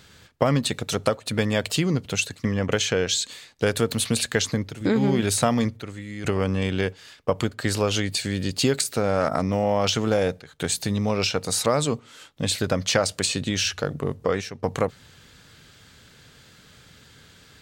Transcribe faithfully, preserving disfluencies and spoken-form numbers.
памяти, которые так у тебя не активны, потому что ты к ним не обращаешься. Да, это в этом смысле, конечно, интервью угу. или самоинтервьюирование, или попытка изложить в виде текста, оно оживляет их. То есть ты не можешь это сразу, но если там час посидишь, как бы по, еще по